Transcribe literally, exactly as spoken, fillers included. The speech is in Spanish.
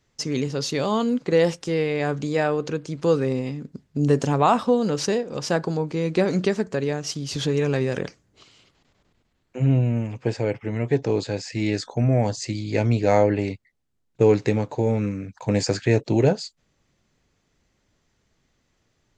civilización? ¿Crees que habría otro tipo de, de trabajo? No sé. O sea, como que, ¿qué, en qué afectaría si sucediera en la vida real? Mm, pues a ver, primero que todo, o sea, si es como así amigable todo el tema con, con estas criaturas,